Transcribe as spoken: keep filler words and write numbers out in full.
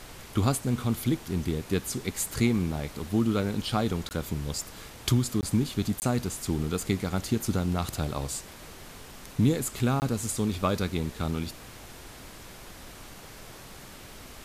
Du hast einen Konflikt in dir, der zu Extremen neigt, obwohl du deine Entscheidung treffen musst. Tust du es nicht, wird die Zeit es tun und das geht garantiert zu deinem Nachteil aus. Mir ist klar, dass es so nicht weitergehen kann und ich